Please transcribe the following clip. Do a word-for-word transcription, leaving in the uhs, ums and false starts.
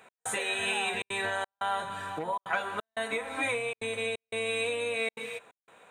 سيدنا محمد